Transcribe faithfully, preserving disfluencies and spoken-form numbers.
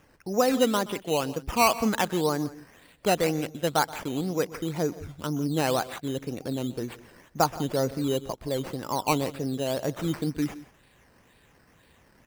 wave a magic wand, apart from everyone getting the vaccine, which we hope, and we know actually looking at the numbers, vast majority of the population are on it and uh, are due some boost